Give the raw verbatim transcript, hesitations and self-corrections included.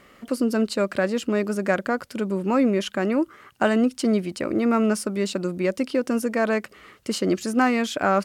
Posądzam cię o kradzież mojego zegarka, który był w moim mieszkaniu, ale nikt cię nie widział. Nie mam na sobie śladów bijatyki o ten zegarek, ty się nie przyznajesz, a